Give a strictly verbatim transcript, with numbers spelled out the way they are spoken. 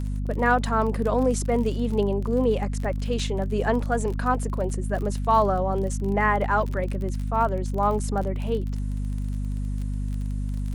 But now Tom could only spend the evening in gloomy expectation of the unpleasant consequences that must follow on this mad outbreak of his father's long-smothered hate.